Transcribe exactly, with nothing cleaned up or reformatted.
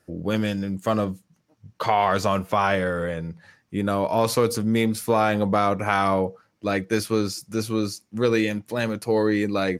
women in front of cars on fire, and you know, all sorts of memes flying about how like this was this was really inflammatory, and like